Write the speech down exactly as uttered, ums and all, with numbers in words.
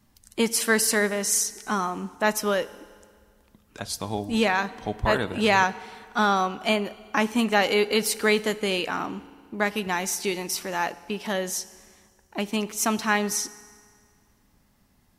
It's for service. Um, that's what... That's the whole, yeah, whole part uh, of it. Yeah. Right? Um, and I think that it, it's great that they um, recognize students for that, because I think sometimes